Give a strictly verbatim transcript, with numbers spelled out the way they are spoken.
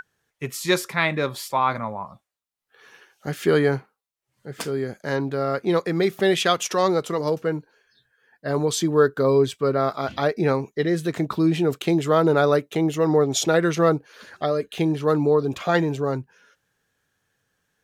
It's just kind of slogging along. I feel you. I feel you. And, uh, you know, it may finish out strong. That's what I'm hoping. And we'll see where it goes. But, uh, I, I, you know, it is the conclusion of King's Run. And I like King's Run more than Snyder's Run. I like King's Run more than Tynan's Run.